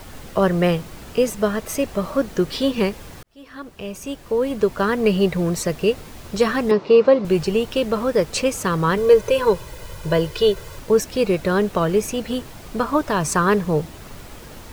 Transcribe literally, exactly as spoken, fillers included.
और मैं इस बात से बहुत दुखी हैं कि हम ऐसी कोई दुकान नहीं ढूंढ सके जहां न केवल बिजली के बहुत अच्छे सामान मिलते हों बल्कि उसकी रिटर्न पॉलिसी भी बहुत आसान हो।